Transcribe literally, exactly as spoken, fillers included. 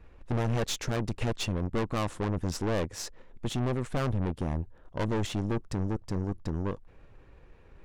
The nuthatch tried to catch him and broke off one of his legs, but she never found him again, although she looked and looked and looked and looked.